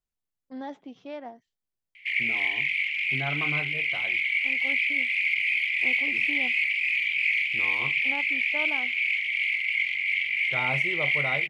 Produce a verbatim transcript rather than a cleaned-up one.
Unas tijeras. No, un arma más letal. Un cuchillo. Un cuchillo. No. Una pistola. Casi va por ahí.